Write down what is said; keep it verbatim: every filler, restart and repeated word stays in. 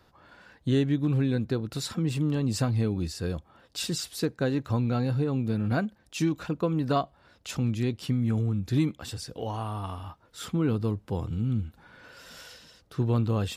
예비군 훈련 때부터 삼십 년 이상 해오고 있어요. 칠십 세까지 건강에 허용되는 한 쭉 할 겁니다. 청주의 김용훈 드림 하셨어요. 와, 스물여덟 번. 두 번 더 하시면